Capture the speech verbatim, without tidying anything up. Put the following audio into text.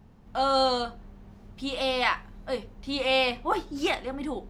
เออ พี เอ อ่ะเอ้ย ที เอ โอ้ยเหี้ยเรียกไม่ถูก